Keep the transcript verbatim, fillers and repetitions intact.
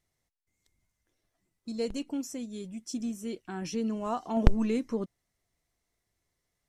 Il est déconseillé d'utiliser un génois enroulé pour